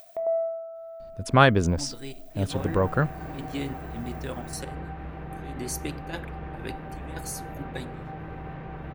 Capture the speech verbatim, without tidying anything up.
That's my business, answered the broker.